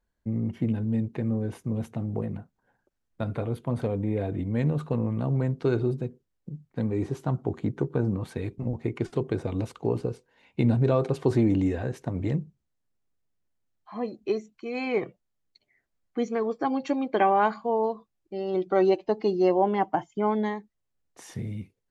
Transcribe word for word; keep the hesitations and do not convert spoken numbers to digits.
mm, finalmente no es, no es tan buena. Tanta responsabilidad y menos con un aumento de esos de, de me dices tan poquito, pues no sé, como que hay que sopesar las cosas. ¿Y no has mirado otras posibilidades también? Ay, es que pues me gusta mucho mi trabajo, el proyecto que llevo me apasiona, Sí.